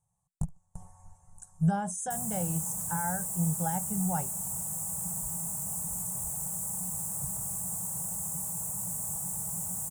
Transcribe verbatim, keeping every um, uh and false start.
The Sundays are in black and white.